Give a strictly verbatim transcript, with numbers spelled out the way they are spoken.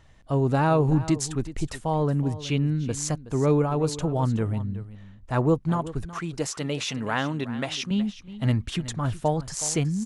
O thou who didst with pitfall and with gin beset the road I was to wander in, thou wilt not with predestination round enmesh me, and impute my fall to sin?